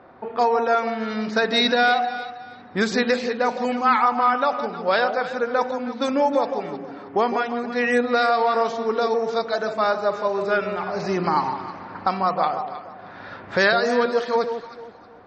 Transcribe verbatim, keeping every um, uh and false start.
قولا سديدا يصلح لكم أعمالكم ويغفر لكم ذنوبكم ومن يطع الله ورسوله فقد فاز فوزا عظيما. أما بعد، فيا أيها الإخوة